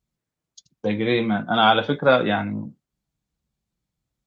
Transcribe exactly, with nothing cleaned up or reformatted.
ذا جراي مان، انا على فكره يعني